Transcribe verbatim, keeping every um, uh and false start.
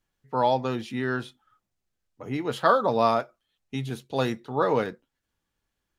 for all those years. But he was hurt a lot. He just played through it.